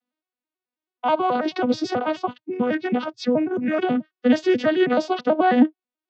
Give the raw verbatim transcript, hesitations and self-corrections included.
Aber ich glaube, es ist halt einfach die neue Generation irgendwie, oder? Dann ist der Italiener ist noch dabei.